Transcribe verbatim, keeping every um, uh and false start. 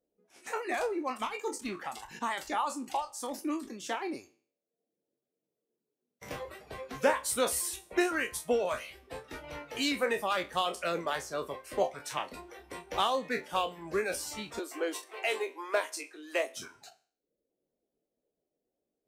No, no, you want my goods, newcomer. I have jars and pots all smooth and shiny. That's the spirit, boy! Even if I can't earn myself a proper title, I'll become Rinascita's most enigmatic legend.